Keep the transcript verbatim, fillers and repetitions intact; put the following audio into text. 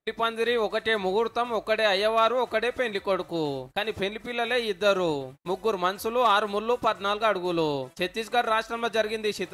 పందిరి, ఒకటే ముహూర్తం, ఒకటే అయ్యవారు, ఒకటే పెళ్లి కొడుకు. కానీ పెళ్లి పిల్లలే ఇద్దరు. ముగ్గురు మనుషులు, ఆరు ముళ్ళు, పద్నాలుగు అడుగులు. ఛత్తీస్గఢ్ రాష్ట్రంలో జరిగింది